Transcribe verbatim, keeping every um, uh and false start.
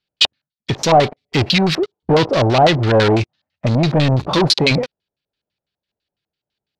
It's like if you've built a library and you've been posting